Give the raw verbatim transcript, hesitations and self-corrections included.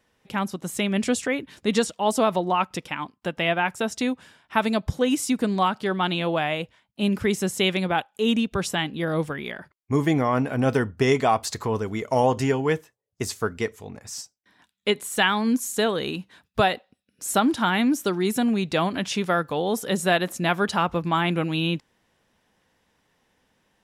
accounts with the same interest rate. They just also have a locked account that they have access to. Having a place you can lock your money away increases saving about eighty percent year over year. Moving on, another big obstacle that we all deal with is forgetfulness. It sounds silly, but sometimes the reason we don't achieve our goals is that it's never top of mind when we need